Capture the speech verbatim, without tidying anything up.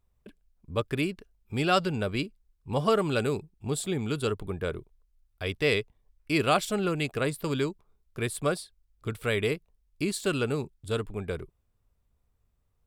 బక్రీద్, మిలాదున్ నబి, మొహర్రంలను ముస్లింలు జరుపుకుంటారు, అయితే ఈ రాష్ట్రంలోని క్రైస్తవులు క్రిస్మస్, గుడ్ ఫ్రైడే, ఈస్టర్లను జరుపుకుంటారు.